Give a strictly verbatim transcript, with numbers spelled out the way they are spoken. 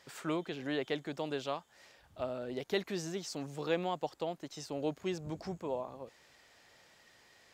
Flo, que j'ai lu il y a quelques temps déjà. Euh, il y a quelques idées qui sont vraiment importantes et qui sont reprises beaucoup par,